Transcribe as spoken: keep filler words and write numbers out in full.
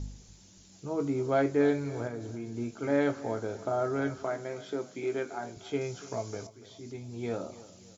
No dividend has been declared for the current financial period, unchanged from the preceding year.